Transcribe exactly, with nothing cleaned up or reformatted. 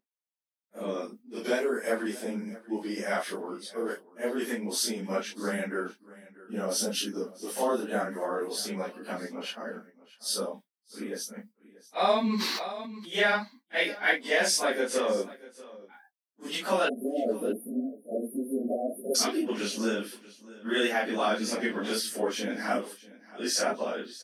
uh, the better everything will be afterwards, or everything will seem much grander. You know, essentially, the, the farther down you are, it will seem like you're coming much higher. So, what do you guys think? Um, um, yeah, I, I guess, like, it's a, would you call that a Some people just live really happy lives, and some people are just fortunate and have really sad lives.